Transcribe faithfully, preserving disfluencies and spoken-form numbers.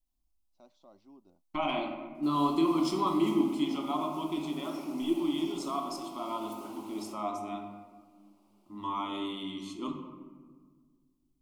Você acha que isso ajuda? Cara, não, eu, tenho, eu tinha um amigo que jogava poker direto comigo e ele usava essas paradas pro Poker Stars, né? Mas eu,